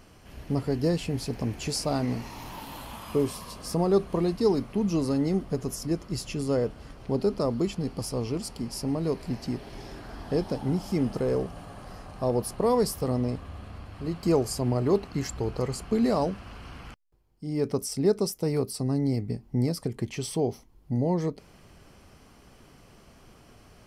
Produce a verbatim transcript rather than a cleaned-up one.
находящимся там часами. То есть самолет пролетел, и тут же за ним этот след исчезает. Вот это обычный пассажирский самолет летит. Это не Химтрейл. А вот с правой стороны летел самолет и что-то распылял. И этот след остается на небе несколько часов. Может